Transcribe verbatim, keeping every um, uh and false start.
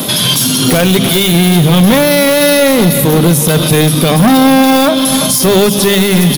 कल की हमें फुर्सत कहाँ, सोचे